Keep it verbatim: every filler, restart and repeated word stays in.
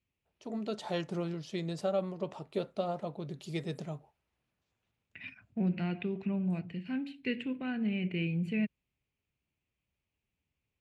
조금 더 잘 들어줄 수 있는 사람으로 바뀌었다라고 느끼게 되더라고. 어, 나도 그런 것 같아. 삼십 대 초반에 내 인생을